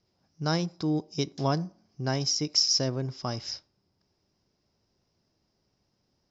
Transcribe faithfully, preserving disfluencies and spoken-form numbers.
nine two eight one nine six seven five.